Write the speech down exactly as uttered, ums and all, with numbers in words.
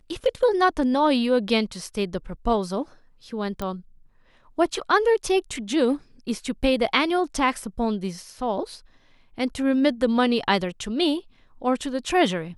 "If it will not annoy you again to state the proposal," he went on, "what you undertake to do is to pay the annual tax upon these souls, and to remit the money either to me or to the treasury."